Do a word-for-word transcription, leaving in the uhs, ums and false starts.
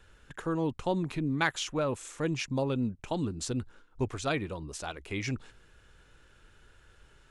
Colonel Tomkin Maxwell French Mullen Tomlinson, who presided on the sad occasion,